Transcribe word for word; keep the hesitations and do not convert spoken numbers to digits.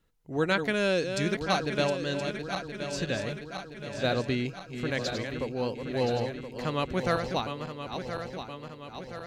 We're not going to do the plot development today. That'll be for next week, but we'll we'll come up with our plot.